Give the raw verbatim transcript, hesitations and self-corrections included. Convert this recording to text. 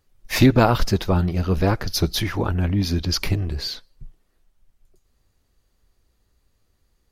Viel beachtet waren ihre Werke zur Psychoanalyse des Kindes.